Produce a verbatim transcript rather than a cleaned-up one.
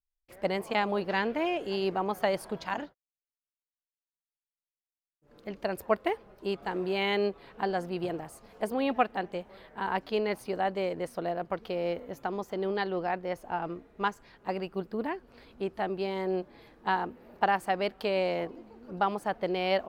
Experiencia muy grande y vamos a escuchar el transporte y también a las viviendas. Es muy importante uh, aquí en la ciudad de, de Soledad porque estamos en un lugar de um, más agricultura y también uh, para saber que vamos a tener